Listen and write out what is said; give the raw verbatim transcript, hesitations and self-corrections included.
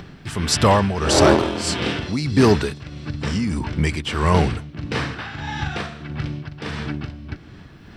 From Star Motorcycles, we build it, you make it your own.